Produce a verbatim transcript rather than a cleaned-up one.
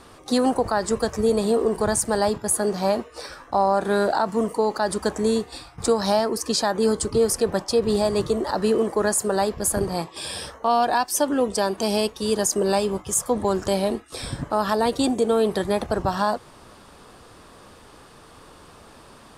कि उनको काजू कतली नहीं, उनको रसमलाई पसंद है। और अब उनको काजू कतली जो है उसकी शादी हो चुकी है, उसके बच्चे भी हैं, लेकिन अभी उनको रसमलाई पसंद है। और आप सब लोग जानते हैं कि रसमलाई वो किसको बोलते हैं। हालांकि इन दिनों इंटरनेट पर बाहर